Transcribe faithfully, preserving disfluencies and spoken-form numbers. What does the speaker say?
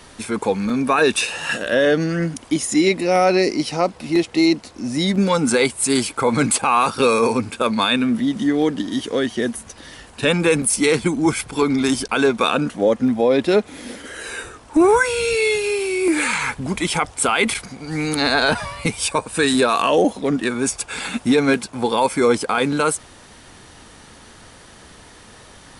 Willkommen im Wald. Ähm, ich sehe gerade, ich habe, hier steht siebenundsechzig Kommentare unter meinem Video, die ich euch jetzt tendenziell ursprünglich alle beantworten wollte. Hui. Gut, ich habe Zeit. Ich hoffe, ihr auch, und ihr wisst hiermit, worauf ihr euch einlasst.